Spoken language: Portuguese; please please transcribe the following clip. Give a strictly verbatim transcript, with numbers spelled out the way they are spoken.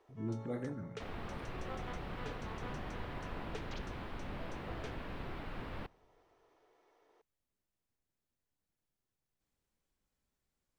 Não pra ver não.